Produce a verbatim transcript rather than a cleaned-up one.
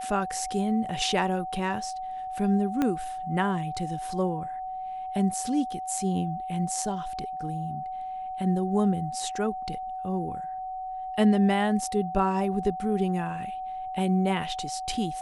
Fox skin a shadow cast from the roof nigh to the floor, and sleek it seemed, and soft it gleamed, and the woman stroked it o'er. And the man stood by with a brooding eye, and gnashed his teeth